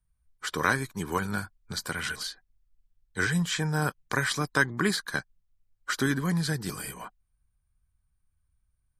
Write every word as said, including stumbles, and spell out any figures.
что Равик невольно насторожился. Женщина прошла так близко, что едва не задела его.